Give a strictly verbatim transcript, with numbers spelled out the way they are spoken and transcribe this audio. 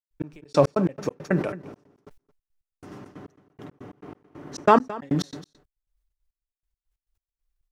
in case of a network printer. Sometimes